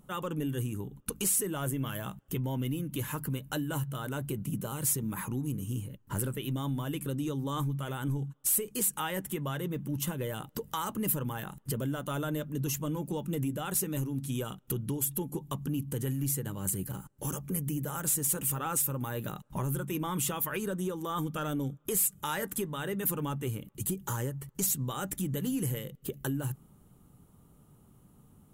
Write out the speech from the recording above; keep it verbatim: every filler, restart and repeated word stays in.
बराबर मिल रही हो, तो इससे लाजिम आया कि मोमिनीन के हक में अल्लाह ताला के दीदार से महरूमी नहीं है। हजरत इमाम मालिक रदी अल्लाह ताला अन्हु से इस आयत के बारे में पूछा गया तो आपने फरमाया, जब अल्लाह ताला ने अपने दुश्मनों को अपने दीदार से महरूम किया तो दोस्तों को अपनी तजल्ली से नवाजेगा और अपने दीदार से सरफराज फरमाएगा। और हजरत इमाम शाफई रदी अल्लाह ताला अन्हु इस आयत के बारे में फरमाते हैं कि आयत इस बात की दलील है कि अल्लाह